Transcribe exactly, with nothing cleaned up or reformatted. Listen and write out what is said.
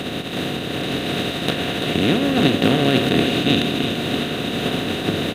You really don't like the heat.